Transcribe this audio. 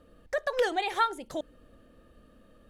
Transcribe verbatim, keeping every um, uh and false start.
ก็ต้องลืมไว้ในห้องสิคุณ